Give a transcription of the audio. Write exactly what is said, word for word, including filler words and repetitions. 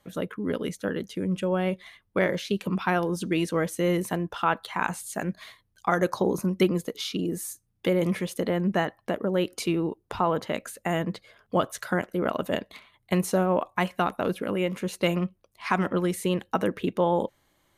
like really started to enjoy, where she compiles resources and podcasts and articles and things that she's been interested in that that relate to politics and what's currently relevant. And so I thought that was really interesting. Haven't really seen other people